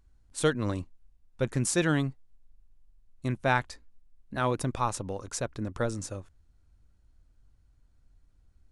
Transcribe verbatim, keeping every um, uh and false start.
Certainly, but considering, in fact, now it's impossible except in the presence of.